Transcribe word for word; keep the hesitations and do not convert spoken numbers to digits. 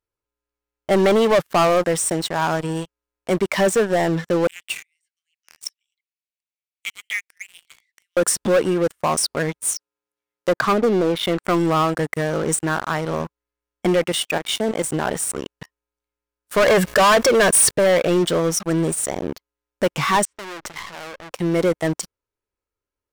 And many will follow their sensuality, and because of them, the way of truth will be blasphemed. And in their greed, they will exploit you with false words. Their condemnation from long ago is not idle, and their destruction is not asleep. For if God did not spare angels when they sinned, but cast them into hell and committed them to